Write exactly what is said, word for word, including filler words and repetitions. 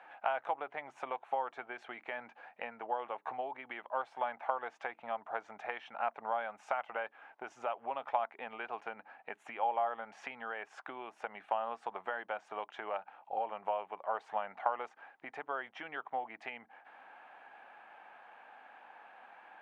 A couple of things to look forward to this weekend in the world of camogie. We have Ursuline Thurles taking on Presentation Athenry on Saturday. This is at one o'clock in Littleton. It's the All-Ireland Senior A Schools semi-final, so the very best to look to uh, all involved with Ursuline Thurles. The Tipperary Junior Camogie team